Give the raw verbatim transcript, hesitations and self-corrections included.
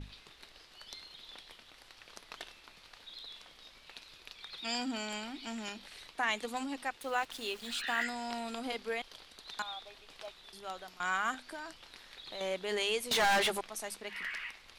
Uhum, uhum. Tá, então vamos recapitular aqui. A gente está no, no rebrand da identidade visual da marca. É, beleza, já, já vou passar isso para aqui